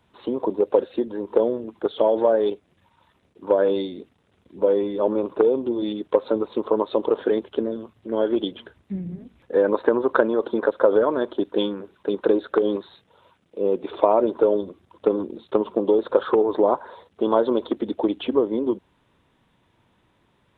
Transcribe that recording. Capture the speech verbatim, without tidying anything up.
cinco desaparecidos, então o pessoal vai, vai, vai aumentando e passando essa informação para frente que não, não é verídica. Uhum. É, nós temos o canil aqui em Cascavel, né, que tem, tem três cães é, de Faro, então tam, estamos com dois cachorros lá. Tem mais uma equipe de Curitiba vindo.